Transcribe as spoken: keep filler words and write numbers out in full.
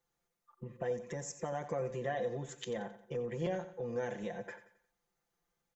Baitezpadakoak dira eguzkia, euria, ongarriak.